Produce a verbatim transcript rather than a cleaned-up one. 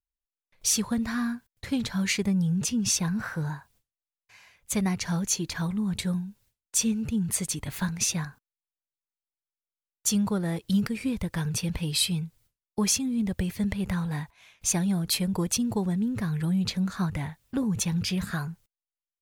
喜欢它退潮时的宁静祥和，在那潮起潮落中坚定自己的方向。经过了一个月的港前培训，我幸运地被分配到了享有全国经国文明港荣誉称号的陆江支行。